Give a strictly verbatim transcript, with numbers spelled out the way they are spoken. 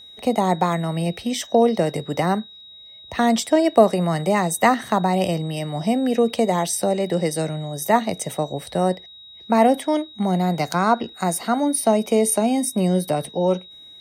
که در برنامه پیش قول داده بودم، پنج تای باقی مانده از ده خبر علمی مهمی رو که در سال دو هزار و نوزده اتفاق افتاد براتون مانند قبل از همون سایت ساینس نیوز دات اورگ